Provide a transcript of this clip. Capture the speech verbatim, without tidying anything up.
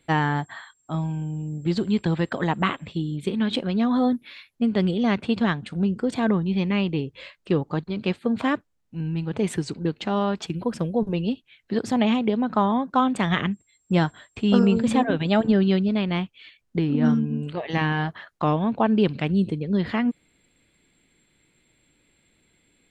Và ừm, ví dụ như tớ với cậu là bạn thì dễ nói chuyện với nhau hơn, nên tớ nghĩ là thi thoảng chúng mình cứ trao đổi như thế này để kiểu có những cái phương pháp ừm, mình có thể sử dụng được cho chính cuộc sống của mình ấy. Ví dụ sau này hai đứa mà có con chẳng hạn nhờ, thì mình Ừ, cứ trao đổi đúng. với nhau nhiều nhiều như này này để Ừ. ừm, gọi là có quan điểm cái nhìn từ những người khác.